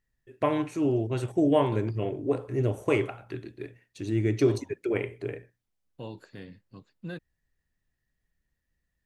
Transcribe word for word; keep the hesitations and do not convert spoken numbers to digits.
帮助或是互望的那种问那种会吧，对对对，就是一个救济的队，对。OK OK，那